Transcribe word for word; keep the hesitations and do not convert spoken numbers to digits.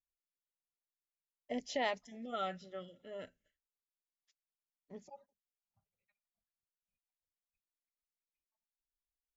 Eh certo, immagino. eh. Infatti-